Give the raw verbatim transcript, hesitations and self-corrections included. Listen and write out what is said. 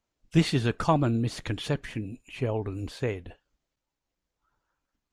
This is a common misconception, Sheldon said.